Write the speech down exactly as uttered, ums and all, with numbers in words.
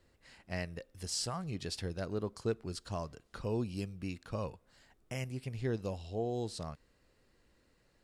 And the song you just heard, that little clip, was called Ko Yimby Ko. And you can hear the whole song.